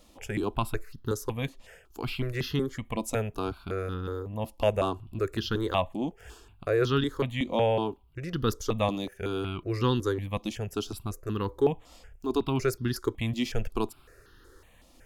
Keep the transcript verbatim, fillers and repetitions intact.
czyli opasek fitnessowych, w osiemdziesiąt procent no, wpada do kieszeni Apple. A jeżeli chodzi o liczbę sprzedanych urządzeń w dwa tysiące szesnastym roku, no to to już jest blisko pięćdziesiąt procent.